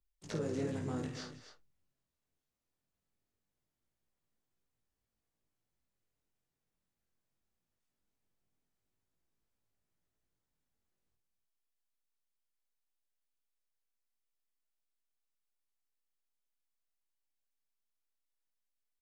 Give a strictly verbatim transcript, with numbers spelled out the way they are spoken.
Esto del Día de las Madres.